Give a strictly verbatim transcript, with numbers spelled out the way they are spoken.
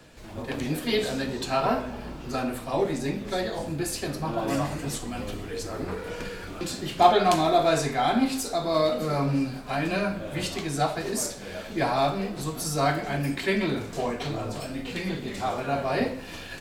Der Winfried an der Gitarre und seine Frau, die singt gleich auch ein bisschen. Jetzt machen wir aber noch ein Instrument, würde ich sagen. Und ich babbel normalerweise gar nichts, aber ähm, eine wichtige Sache ist, wir haben sozusagen einen Klingelbeutel, also eine Klingelgitarre dabei.